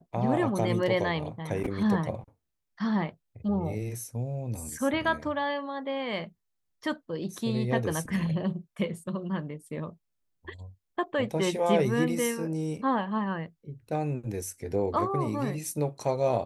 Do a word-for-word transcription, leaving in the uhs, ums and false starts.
ああ、夜も赤み眠れないみとかが、たいな。かゆみとはい。か。はい。もう、ええ、そうなんでそれがトすね。ラウマで、ちょっと生それ嫌できたくなくすね。なって、そうなんですよ。あ、かといって自私はイギリ分で、はいスにはいはい。いたんですけど、ああ、逆にイはい。ギリスの蚊が